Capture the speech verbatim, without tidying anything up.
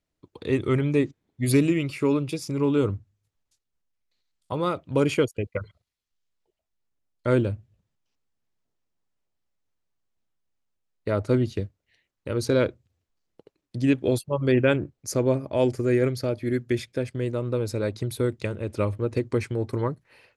E, önümde yüz elli bin kişi olunca sinir oluyorum. Ama barışıyoruz tekrar. Öyle. Ya tabii ki. Ya mesela gidip Osman Bey'den sabah altıda yarım saat yürüyüp Beşiktaş meydanda mesela kimse yokken etrafımda tek başıma oturmak